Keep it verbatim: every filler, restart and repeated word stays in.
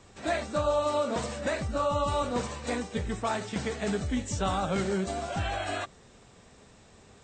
McDonald's, McDonald's, Kentucky Fried Chicken en de Pizza Hut.